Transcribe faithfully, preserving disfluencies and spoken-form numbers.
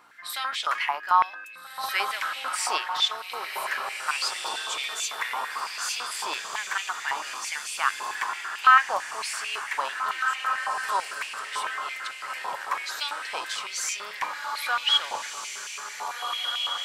双手抬高，随着呼气收肚子，把身体卷起来，吸气慢慢的还原向下，八个呼吸为一组，做五组训练就可以了。双腿屈膝，双手